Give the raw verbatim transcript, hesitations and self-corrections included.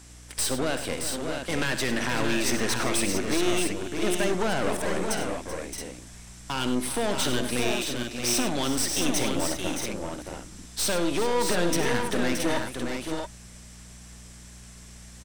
To work it, imagine how easy this crossing would be if they were operating. Unfortunately, someone's eating one of them. So you're going to have to make your